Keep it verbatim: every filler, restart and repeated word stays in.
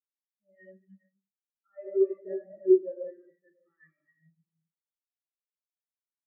And I would definitely go into the time.